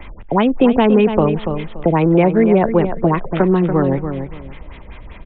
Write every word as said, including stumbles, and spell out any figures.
I think I may boast that I never yet went back from my word.